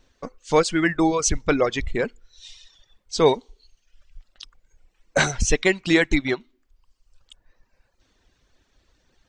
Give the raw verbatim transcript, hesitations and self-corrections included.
First we will do a simple logic here. So second clear T V M,